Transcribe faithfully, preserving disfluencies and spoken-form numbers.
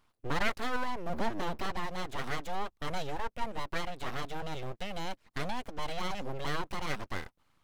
મરાઠાઓએ મુઘલ નૌકાદળના જહાજો અને યુરોપિયન વેપારી જહાજોને લૂંટીને અનેક દરિયાઈ હુમલાઓ કર્યા હતા.